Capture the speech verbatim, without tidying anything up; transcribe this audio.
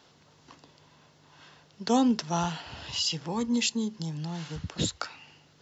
дом два сегодняшний дневной выпуск